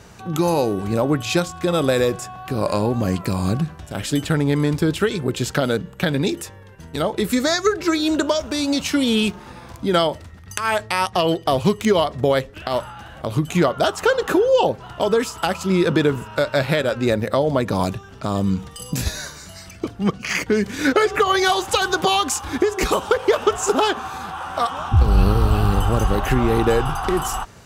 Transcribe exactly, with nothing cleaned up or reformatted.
go. You know, we're just gonna let it go. Oh my God. It's actually turning him into a tree, which is kind of kind of neat. You know, if you've ever dreamed about being a tree, you know, I, I, I'll, I'll hook you up, boy. I'll, I'll hook you up. That's kind of cool. Oh, there's actually a bit of a, a head at the end here. Oh my God. Um, oh my God. It's going outside the box. It's going outside. Uh, uh, what have I created? It's